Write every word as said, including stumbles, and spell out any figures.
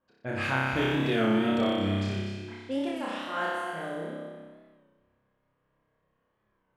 And how pinned down are you talking to? I think it's a hard sell.